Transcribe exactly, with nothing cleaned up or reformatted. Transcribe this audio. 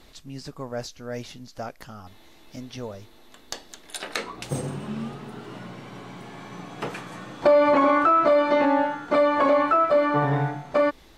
musical restorations dot com. Enjoy.